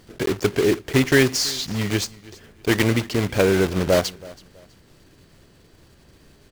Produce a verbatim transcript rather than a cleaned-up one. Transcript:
If the Patriots, you just, they're going to be competitive in the vast